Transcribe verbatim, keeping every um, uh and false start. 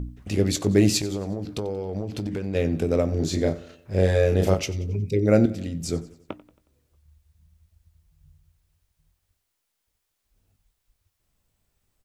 Ti capisco benissimo, sono molto, molto dipendente dalla musica, eh, ne faccio veramente un grande utilizzo.